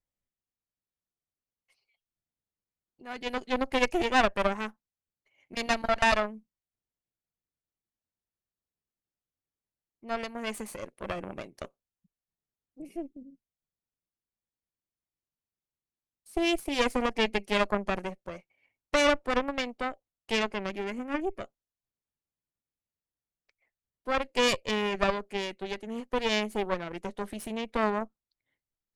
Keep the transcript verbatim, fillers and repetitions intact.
No, yo no, yo no quería que llegara, pero ajá, me enamoraron. No hablemos de ese ser por el momento. Sí, sí, eso es lo que te quiero contar después. Pero por el momento quiero que me ayudes en algo. Porque eh, dado que tú ya tienes experiencia y bueno, ahorita es tu oficina y todo,